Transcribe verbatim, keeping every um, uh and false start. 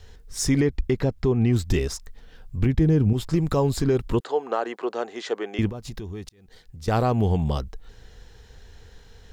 সিলেট একাত্তর news desk, ব্রিটেনের মুসলিম কাউন্সিলের প্রথম নারী প্রধান হিসেবে নির্বাচিত হয়েছেন জারা মোহাম্মদ।